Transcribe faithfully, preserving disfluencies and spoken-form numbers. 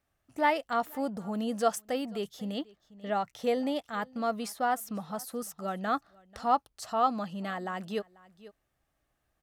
आफूलाई आफू धोनीजस्तै देखिने र खेल्ने आत्मविश्वास महसुस गर्न थप छ महिना लाग्यो।